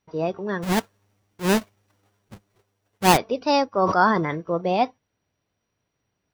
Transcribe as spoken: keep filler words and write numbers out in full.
chị ấy cũng ăn hết. Rồi tiếp theo cô có hình ảnh của bé